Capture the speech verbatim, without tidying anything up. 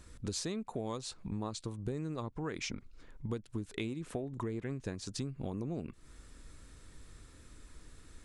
The same cause must have been in operation, but with eighty-fold greater intensity on the Moon.